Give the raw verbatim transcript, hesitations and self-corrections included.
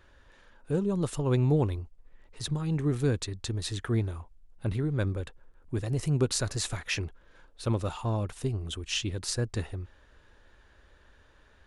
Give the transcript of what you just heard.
Early on the following morning, his mind reverted to Missus Greenough, and he remembered, with anything but satisfaction, some of the hard things which she had said to him.